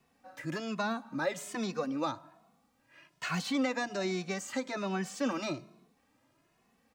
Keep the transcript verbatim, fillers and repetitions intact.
들은 바 말씀이거니와 다시 내가 너희에게 새 계명을 쓰노니